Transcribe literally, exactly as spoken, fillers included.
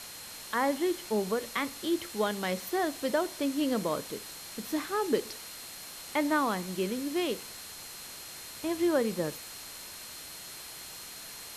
I'll reach over and eat one myself without thinking about it. It's a habit. And now I'm gaining weight. Everybody does.